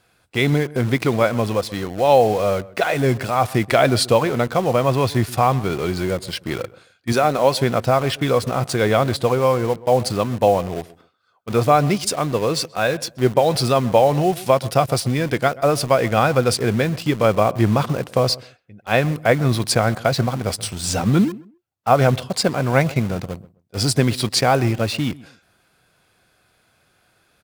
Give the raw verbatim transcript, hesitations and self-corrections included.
Game-Entwicklung war immer sowas wie, wow, äh, geile Grafik, geile Story. Und dann kam auf einmal sowas wie Farmville oder diese ganzen Spiele. Die sahen aus wie ein Atari-Spiel aus den achtziger Jahren. Die Story war, wir bauen zusammen einen Bauernhof. Und das war nichts anderes als, wir bauen zusammen einen Bauernhof, war total faszinierend. Alles war egal, weil das Element hierbei war, wir machen etwas in einem eigenen sozialen Kreis, wir machen etwas zusammen, aber wir haben trotzdem ein Ranking da drin. Das ist nämlich soziale Hierarchie.